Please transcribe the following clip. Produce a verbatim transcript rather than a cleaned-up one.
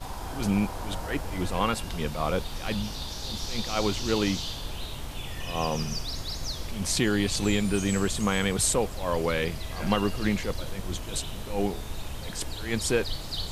it was it was great that he was honest with me about it. I don't think I was really um, looking seriously into the University of Miami. It was so far away. Uh, my recruiting trip, I think, was just to go experience it.